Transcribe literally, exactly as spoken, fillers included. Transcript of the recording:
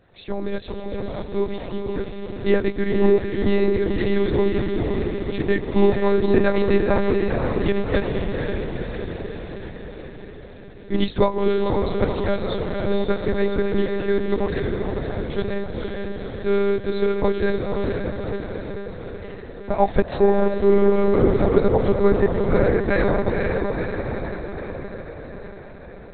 Surveillation domicile irrégulier, lié, criosé, tutelle pour scénarisé par Erika. Une histoire spatiale, d'intérêt économique, jeunesse, de, de ce projet. En fait, c'est un peu n'importe quoi.